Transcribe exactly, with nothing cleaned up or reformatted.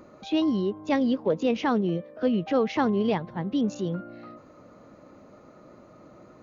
宣仪将以火箭少女和宇宙少女两团并行。